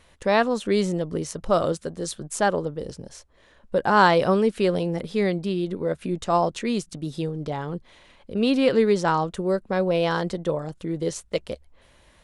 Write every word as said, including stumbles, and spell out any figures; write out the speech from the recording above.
Traddles reasonably supposed that this would settle the business, but I, only feeling that here indeed were a few tall trees to be hewn down, immediately resolved to work my way on to Dora through this thicket.